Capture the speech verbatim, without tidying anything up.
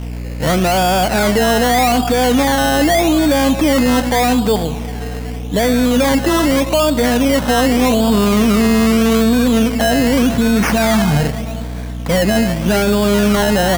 وما أدراك ما ليلة القدر ليلة القدر خير من ألف شهر تنزل الملائكة